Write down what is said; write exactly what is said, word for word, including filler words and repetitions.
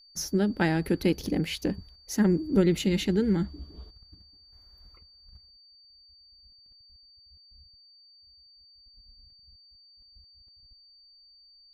aslında bayağı kötü etkilemişti. Sen böyle bir şey yaşadın mı?